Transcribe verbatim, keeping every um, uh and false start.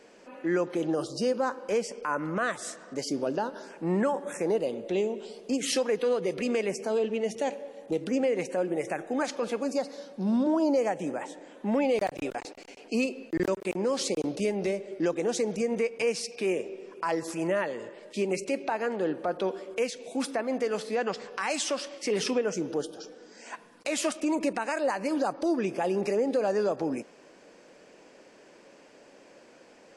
lo que nos lleva es a más desigualdad, no genera empleo y, sobre todo, deprime el estado del bienestar. Deprime el estado del bienestar, con unas consecuencias muy negativas, muy negativas. Y lo que no se entiende, lo que no se entiende es que, al final, quien esté pagando el pato es justamente los ciudadanos. A esos se les suben los impuestos. Esos tienen que pagar la deuda pública, el incremento de la deuda pública.